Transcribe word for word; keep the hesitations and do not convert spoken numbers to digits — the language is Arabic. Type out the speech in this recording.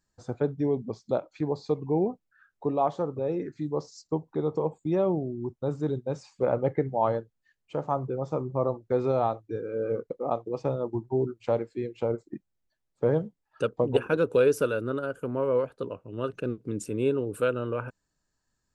المسافات دي والباص، لا في باصات جوه. كل عشر دقايق في باص ستوب كده تقف فيها وتنزل الناس في اماكن معينه. مش عارف عند مثلا الهرم كذا، عند عند مثلا ابو الهول، مش عارف ايه مش عارف ايه. فاهم؟ طب دي فالموضوع حاجة كويسة، لأن أنا آخر مرة رحت الأهرامات كانت من سنين، وفعلا الواحد